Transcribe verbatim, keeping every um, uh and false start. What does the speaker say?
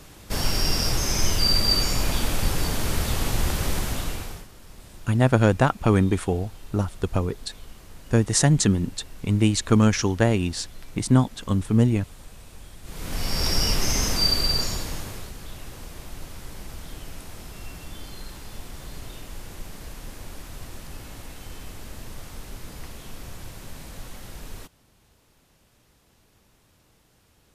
I never heard that poem before, laughed the poet, though the sentiment, in these commercial days, is not unfamiliar.